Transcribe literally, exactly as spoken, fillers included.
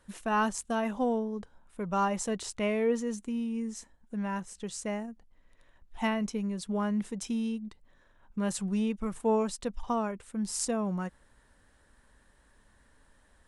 Fast thy hold, for by such stairs as these, the master said, panting as one fatigued, must we perforce depart from so much.